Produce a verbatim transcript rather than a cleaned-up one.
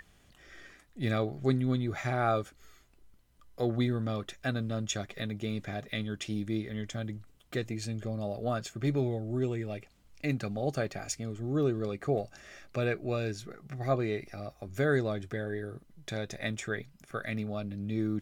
You know, when you, when you have a Wii remote and a nunchuck and a gamepad and your T V and you're trying to get these things going all at once, for people who are really like into multitasking, it was really, really cool. But it was probably a, a very large barrier to, to entry for anyone new